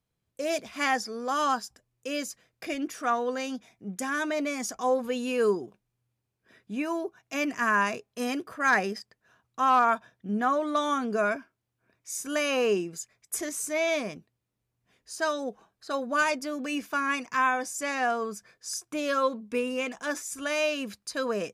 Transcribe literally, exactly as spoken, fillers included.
It has lost its controlling dominance over you. You and I in Christ are no longer slaves to sin. So, so why do we find ourselves still being a slave to it?